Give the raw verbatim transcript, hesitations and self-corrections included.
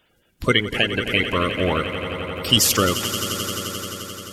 putting pen to paper or keystroke